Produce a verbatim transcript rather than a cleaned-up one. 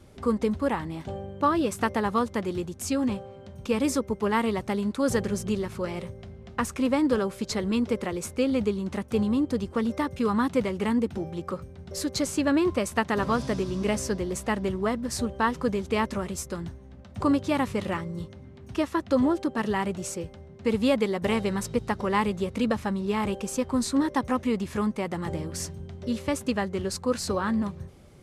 contemporanea. Poi è stata la volta dell'edizione che ha reso popolare la talentuosa Drusilla Foer, ascrivendola ufficialmente tra le stelle dell'intrattenimento di qualità più amate dal grande pubblico. Successivamente è stata la volta dell'ingresso delle star del web sul palco del Teatro Ariston, come Chiara Ferragni, che ha fatto molto parlare di sé, per via della breve ma spettacolare diatriba familiare che si è consumata proprio di fronte ad Amadeus. Il festival dello scorso anno